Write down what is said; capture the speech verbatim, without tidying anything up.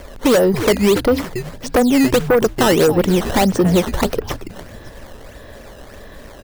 "Hello," said Eustace, standing before the fire with his hands in his pockets.